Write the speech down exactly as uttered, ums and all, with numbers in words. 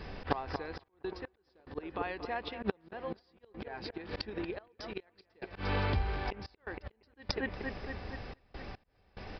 Process for the tip assembly by attaching the metal seal gasket to the L T X tip. Insert into the tip.